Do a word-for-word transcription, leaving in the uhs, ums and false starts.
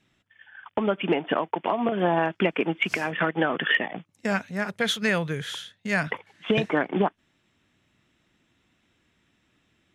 Omdat die mensen ook op andere plekken in het ziekenhuis hard nodig zijn. Ja, ja, het personeel dus. Ja. Zeker, ja.